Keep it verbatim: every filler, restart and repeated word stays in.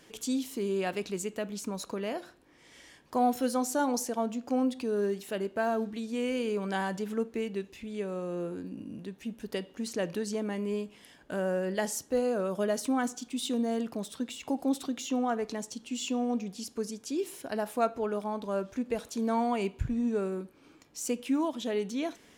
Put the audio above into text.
et avec les établissements scolaires. En faisant ça, on s'est rendu compte qu'il ne fallait pas oublier et on a développé depuis, euh, depuis peut-être plus la deuxième année euh, l'aspect euh, relations institutionnelles, co-construction avec l'institution du dispositif, à la fois pour le rendre plus pertinent et plus euh, secure, j'allais dire.